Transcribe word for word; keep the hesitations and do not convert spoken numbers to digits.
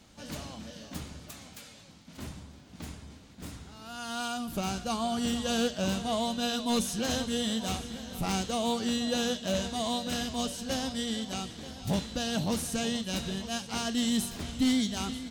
فدایی امام مسلمینم، فدایی امام مسلمینم، حب حسین ابن علیست دینم.